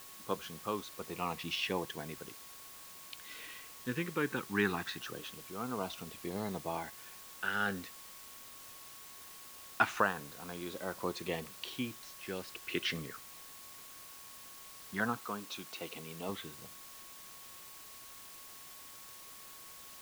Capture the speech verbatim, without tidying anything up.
publishing a post, but they don't actually show it to anybody. Now think about that real life situation. If you're in a restaurant, if you're in a bar, and a friend, and I use air quotes again, keeps just pitching you, you're not going to take any notice of them.